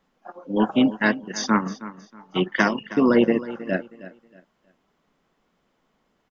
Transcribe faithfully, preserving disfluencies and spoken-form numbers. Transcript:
Looking at the sun, he calculated that